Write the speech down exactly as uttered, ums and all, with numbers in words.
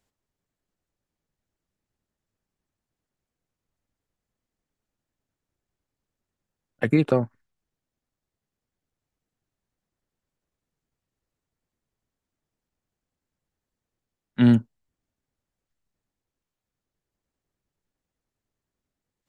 اكيد طبعا. امم.